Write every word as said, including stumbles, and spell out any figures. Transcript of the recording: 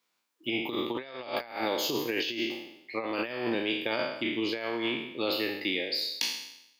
Incorporeu la carn al sofregit, remeneu una mica i poseu-hi les llenties.